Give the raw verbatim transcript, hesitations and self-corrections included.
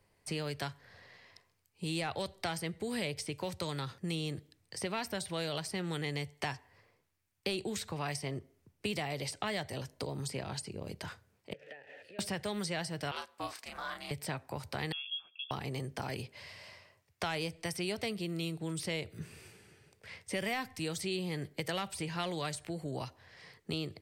asioita ja ottaa sen puheeksi kotona, niin se vastaus voi olla semmoinen, että ei uskovaisen pidä edes ajatella tuommoisia asioita. Että jos sä tuommoisia asioita alat pohtimaan, niin et sä ole kohta enää vainen tai, tai että se jotenkin niin kuin se, se reaktio siihen, että lapsi haluaisi puhua, niin